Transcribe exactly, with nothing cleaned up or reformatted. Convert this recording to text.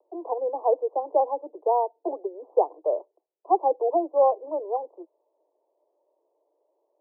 跟同龄的孩子相较，他是比较不理想的，他才不会说因为你用纸